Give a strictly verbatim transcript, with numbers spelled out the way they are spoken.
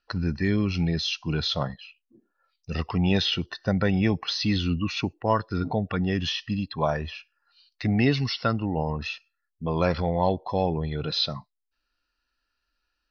que de Deus nesses corações. Reconheço que também eu preciso do suporte de companheiros espirituais que, mesmo estando longe, me levam ao colo em oração.